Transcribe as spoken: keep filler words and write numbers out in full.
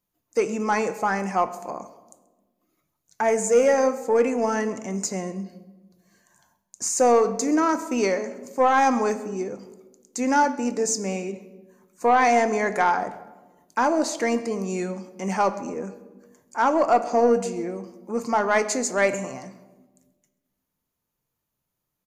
that you might find helpful. Isaiah forty-one and ten. So do not fear, for I am with you. Do not be dismayed, for I am your God. I will strengthen you and help you. I will uphold you with my righteous right hand.